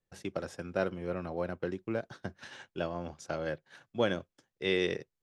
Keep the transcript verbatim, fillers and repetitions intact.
así para sentarme y ver una buena película, la vamos a ver. Bueno, eh,